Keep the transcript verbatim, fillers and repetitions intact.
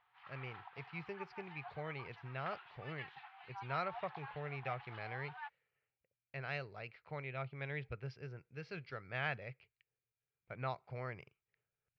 I mean, if you think it's going to be corny, it's not corny. It's not a fucking corny documentary. And I like corny documentaries, but this isn't. This is dramatic, but not corny.